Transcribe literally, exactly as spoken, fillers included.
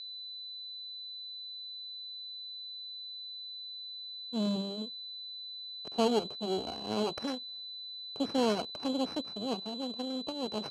嗯，可以可以啊，我看就是看这个视频，我发现他们动物的